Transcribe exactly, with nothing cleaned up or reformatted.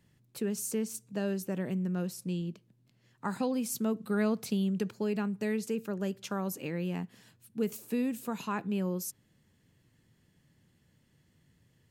to assist those that are in the most need. Our Holy Smoke Grill team deployed on Thursday for Lake Charles area with food for hot meals.